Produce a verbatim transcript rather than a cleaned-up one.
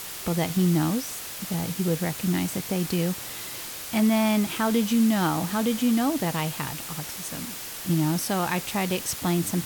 people that he knows that he would recognize that they do. And then, how did you know? How did you know that I had autism? You know, so I tried to explain some